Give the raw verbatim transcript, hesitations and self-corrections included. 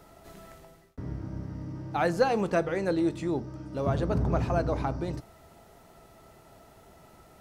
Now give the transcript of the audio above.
أعزائي متابعين اليوتيوب، لو عجبتكم الحلقة وحابين